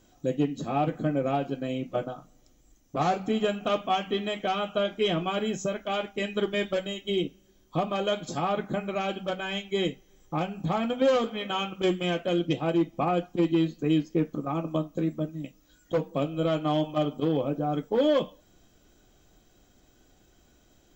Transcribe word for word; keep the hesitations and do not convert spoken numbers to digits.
लेकिन झारखंड राज नहीं बना। भारतीय जनता पार्टी ने कहा था कि हमारी सरकार केंद्र में बनेगी, हम अलग झारखंड राज बनाएंगे। अंठानवे और निन्यानवे में अटल बिहारी वाजपेयी जी इस देश के प्रधानमंत्री बने तो पंद्रह नवंबर दो हजार को